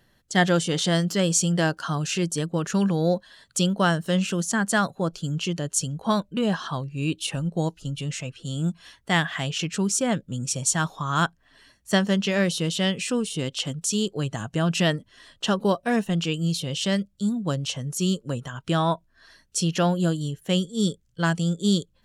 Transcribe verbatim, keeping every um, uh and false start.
加州学生最新的考试结果出炉，尽管分数下降或停滞的情况略好于全国平均水平，但还是出现明显下滑。三分之二学生数学成绩未达标准，超过二分之一学生英文成绩未达标，其中又以非裔、拉丁裔、